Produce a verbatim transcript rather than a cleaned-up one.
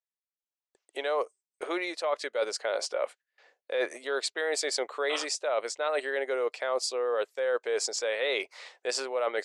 you know, who do you talk to about this kind of stuff? Uh, you're experiencing some crazy stuff. It's not like you're going to go to a counselor or a therapist and say, hey, this is what I'm